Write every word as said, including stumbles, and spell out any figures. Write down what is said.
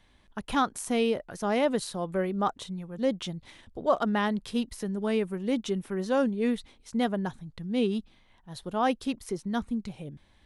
I can't say as I ever saw very much in your religion, but what a man keeps in the way of religion for his own use is never nothing to me, as what I keeps is nothing to him.